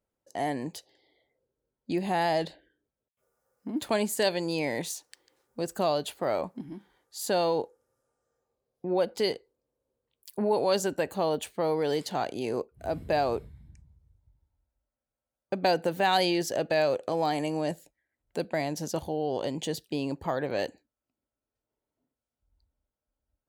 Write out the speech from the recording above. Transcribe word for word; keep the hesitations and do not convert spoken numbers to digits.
and you had hmm? twenty-seven years with College Pro. Mm-hmm. So what did what was it that College Pro really taught you about about the values, about aligning with the brands as a whole and just being a part of it?